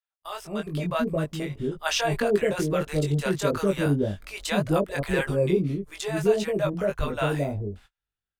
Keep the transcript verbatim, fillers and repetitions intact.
आज मन की बात मध्ये अशा एका क्रीडा स्पर्धेची चर्चा करूया की ज्यात आपल्या खेळाडूंनी विजयाचा झेंडा फडकवला आहे.